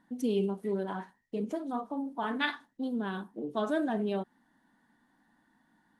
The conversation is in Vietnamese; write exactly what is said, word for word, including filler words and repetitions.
Thì mặc dù là kiến thức nó không quá nặng nhưng mà cũng có rất là nhiều